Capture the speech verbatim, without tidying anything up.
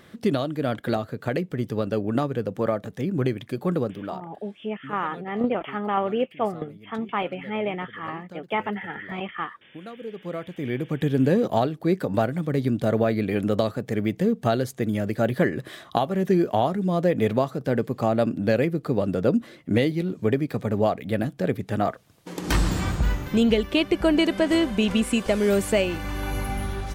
இருபத்தி நான்கு நாட்களாக கடைபிடித்து வந்த உண்ணாவிரத போராட்டத்தை முடிவிற்கு கொண்டு வந்துள்ளார். โอเคค่ะงั้นเดี๋ยวทางเรารีบส่งช่างไฟไปให้เลยนะคะเดี๋ยวแก้ปัญหาให้ค่ะ உண்ணாவிரத போராட்டத்தில் ஈடுபட்டிருந்த ஆல்குவேக் மரணமடையும் தருவாயில் இருந்ததாக தெரிவித்த பாலஸ்தீனிய அதிகாரிகள் அவரது ஆறு மாத நிர்வாக தடுப்பு காலம் நிறைவுக்கு வந்ததும் மேயில் விடுவிக்கப்படுவார் என தெரிவித்தனர். நீங்கள் கேட்டுக்கொண்டிருப்பது பிபிசி தமிழோசை.